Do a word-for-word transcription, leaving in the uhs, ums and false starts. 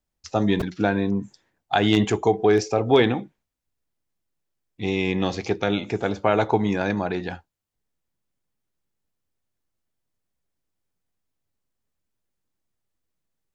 también el plan en, ahí en Chocó puede estar bueno. Eh, no sé qué tal, qué tal es para la comida de mar ella.